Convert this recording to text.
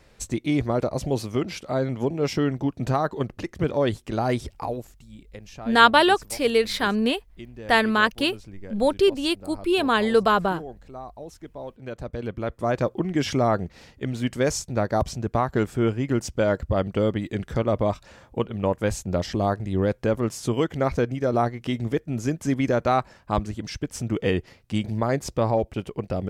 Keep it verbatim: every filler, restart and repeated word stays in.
.de. Malte Asmus wünscht einen wunderschönen guten Tag und blickt mit euch gleich auf die Entscheidung. নাবালক ছেলের সামনে তার মাকে বটি দিয়ে কুপিয়ে মারল বাবা. Klar ausgebaut in der Tabelle, bleibt weiter ungeschlagen. Im Südwesten, da gab es ein Debakel für Riegelsberg beim Derby in Köllerbach. Und im Nordwesten, da schlagen die Red Devils zurück. Nach der Niederlage gegen Witten sind sie wieder da, haben sich im Spitzenduell gegen Mainz behauptet und damit